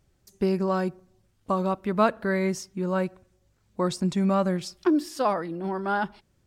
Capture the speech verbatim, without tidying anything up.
Big, like, bug up your butt, Grace. You like worse than two mothers. I'm sorry, Norma.